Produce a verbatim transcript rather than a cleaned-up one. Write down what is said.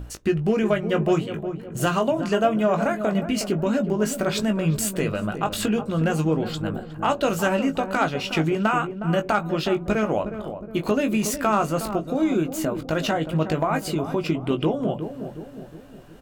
з підбурювання богів. Загалом для давнього грека олімпійські боги були страшними і мстивими, абсолютно незворушними. Автор взагалі-то каже, що війна не так уже й природна. І коли війська заспокоюються, втрачають мотивацію, хочуть додому,